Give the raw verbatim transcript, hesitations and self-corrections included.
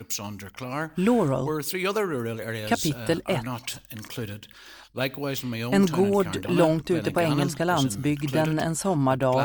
Laurel, kapitel ett. En gård långt ute på engelska landsbygden en sommardag